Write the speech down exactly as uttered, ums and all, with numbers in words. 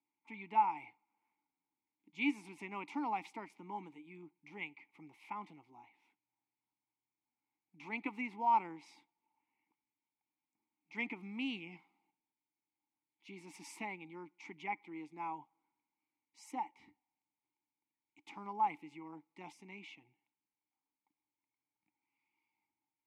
after you die. But Jesus would say, no, eternal life starts the moment that you drink from the fountain of life. Drink of these waters. Drink of me. Jesus is saying, and your trajectory is now set. Eternal life is your destination.